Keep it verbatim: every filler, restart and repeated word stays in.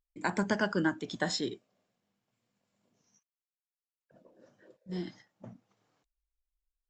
暖かくなってきたし。ね。